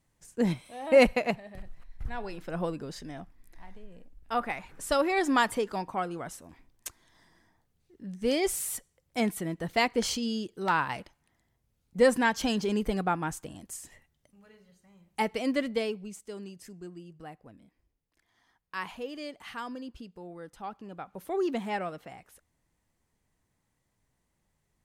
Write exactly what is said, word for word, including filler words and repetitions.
Not waiting for the Holy Ghost, Chanel. I did. Okay, so here's my take on Carlee Russell. This incident, the fact that she lied, does not change anything about my stance. What is your stance? At the end of the day, we still need to believe black women. I hated how many people were talking about, before we even had all the facts,